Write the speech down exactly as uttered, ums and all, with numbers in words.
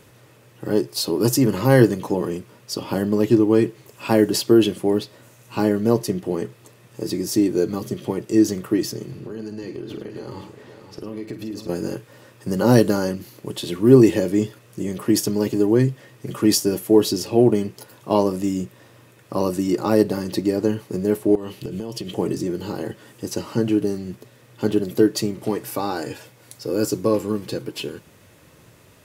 Alright, so that's even higher than chlorine. So higher molecular weight, higher dispersion force, higher melting point. As you can see, the melting point is increasing. We're in the negatives right now, so don't get confused by that. And then iodine, which is really heavy, you increase the molecular weight, increase the forces holding all of the all of the iodine together, and therefore the melting point is even higher. It's one hundred and one hundred thirteen point five, so that's above room temperature.